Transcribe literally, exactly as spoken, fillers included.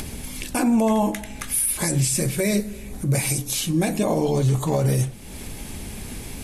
اما فلسفه و حکمت آغاز کار